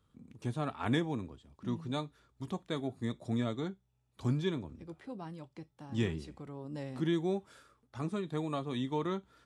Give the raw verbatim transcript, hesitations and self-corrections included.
계산을 안 해보는 거죠. 그리고 네. 그냥 무턱대고 공약을 던지는 겁니다. 이거 표 많이 얻겠다. 예, 이런 식으로. 네. 그리고 당선이 되고 나서 이거를